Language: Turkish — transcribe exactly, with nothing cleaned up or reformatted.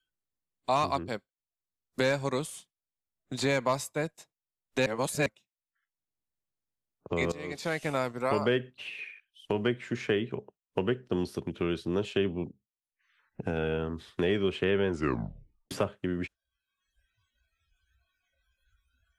A. Hı hı. Apep, B. Horus, C. Bastet, D. Bosek. Geceye Ee, geçerken abi Ra. Sobek, Sobek şu şey, Sobek de Mısır mitolojisinden şey bu. Ee, neydi o şeye benziyor. Timsah gibi bir şey.